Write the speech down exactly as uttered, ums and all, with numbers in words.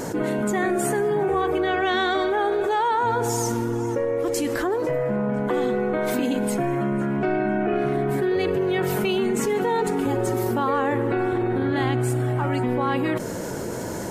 Dancing, walking around on those, what do you call them? Ah, feet. Flipping your feet, you don't get too far. Legs are required.